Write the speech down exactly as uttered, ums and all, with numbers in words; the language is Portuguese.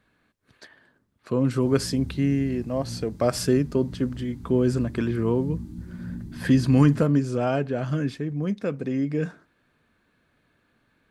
Foi um jogo assim que, nossa, eu passei todo tipo de coisa naquele jogo. Fiz muita amizade, arranjei muita briga.